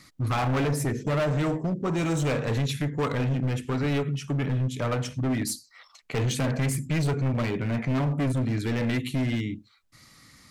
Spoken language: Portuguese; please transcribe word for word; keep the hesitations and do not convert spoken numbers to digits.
Vai amolecer. Você vai ver o quão poderoso é. A gente ficou, a gente, minha esposa e eu que descobri, a gente, ela descobriu isso. Que a gente tem esse piso aqui no banheiro, né? Que não é um piso liso, ele é meio que